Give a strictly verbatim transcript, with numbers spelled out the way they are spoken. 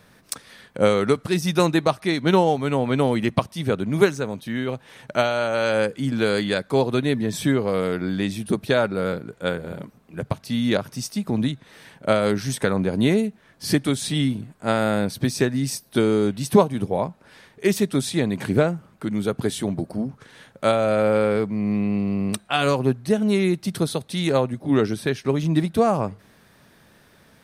Euh, le président débarqué, mais non, mais non, mais non, il est parti vers de nouvelles aventures. Euh, il, il a coordonné, bien sûr, euh, les Utopiales, euh, la partie artistique, on dit, euh, jusqu'à l'an dernier. C'est aussi un spécialiste euh, d'histoire du droit, et c'est aussi un écrivain que nous apprécions beaucoup. Euh, alors, le dernier titre sorti, alors du coup, là, je sèche, L'origine des victoires.